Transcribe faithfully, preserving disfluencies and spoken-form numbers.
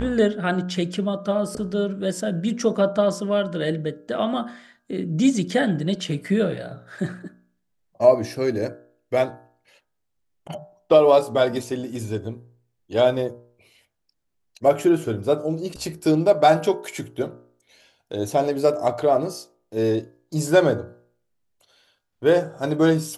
Bilir hani çekim hatasıdır vesaire birçok hatası vardır elbette ama e, dizi kendine çekiyor ya. Abi şöyle, ben Kurtlar Vadisi belgeselini izledim. Yani bak şöyle söyleyeyim. Zaten onun ilk çıktığında ben çok küçüktüm. Ee, senle biz zaten akranız. Ee, izlemedim. Ve hani böyle